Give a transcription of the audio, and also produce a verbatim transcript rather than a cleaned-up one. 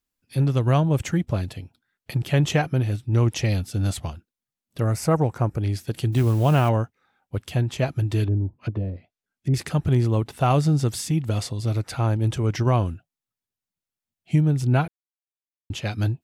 into the realm of tree planting, and Ken Chapman has no chance in this one. There are several companies that can do in one hour what Ken Chapman did in a day. These companies load thousands of seed vessels at a time into a drone. Humans not Chapman